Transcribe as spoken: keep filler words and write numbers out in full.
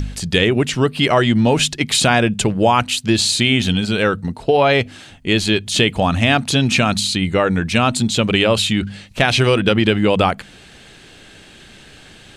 today. Which rookie are you most excited to watch this season? Is it Eric McCoy? Is it Saquon Hampton, Chauncey Gardner-Johnson, somebody else? You cast your vote at W W L dot com.